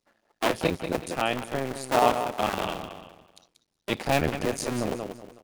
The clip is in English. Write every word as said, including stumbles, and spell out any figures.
I think the time frame stuff, um, it kind of gets in the